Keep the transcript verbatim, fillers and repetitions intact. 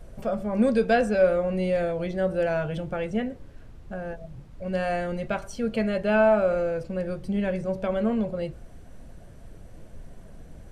Enfin, enfin nous, de base, euh, on est euh, originaire de la région parisienne. Euh, on a, on est parti au Canada euh, parce qu'on avait obtenu la résidence permanente, donc on a